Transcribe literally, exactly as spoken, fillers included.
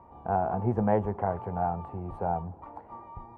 uh, and he's a major character now, and he's um,